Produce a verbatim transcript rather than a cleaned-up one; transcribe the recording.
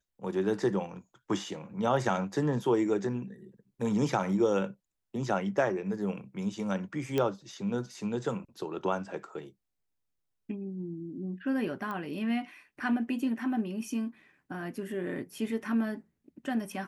我觉得这种不行。你要想真正做一个真能影响一个影响一代人的这种明星啊，你必须要行得行得正，走得端才可以。嗯，你说的有道理，因为他们毕竟他们明星，呃，就是其实他们赚的钱